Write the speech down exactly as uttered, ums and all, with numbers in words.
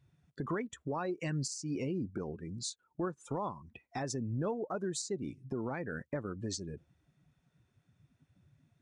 The great Y M C A buildings were thronged as in no other city the writer ever visited.